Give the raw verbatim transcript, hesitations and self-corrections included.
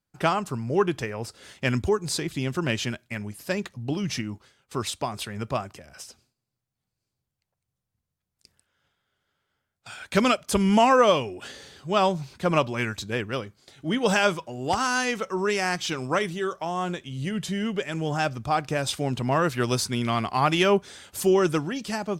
com for more details and important safety information, and we thank Blue Chew for sponsoring the podcast. Coming up tomorrow, well, coming up later today, really, we will have live reaction right here on YouTube, and we'll have the podcast form tomorrow if you're listening on audio for the recap of